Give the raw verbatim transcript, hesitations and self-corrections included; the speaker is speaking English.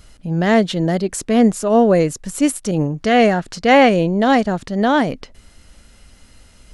Imagine that expense always persisting, day after day, night after night.